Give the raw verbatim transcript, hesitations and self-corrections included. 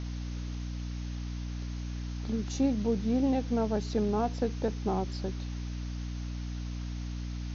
включить будильник на восемнадцать пятнадцать